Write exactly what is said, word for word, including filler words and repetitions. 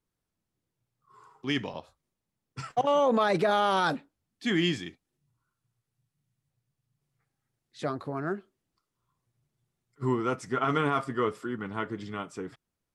Leboff. Oh my God. Too easy. Sean Corner. Ooh, that's good. I'm gonna have to go with Friedman. How could you not say?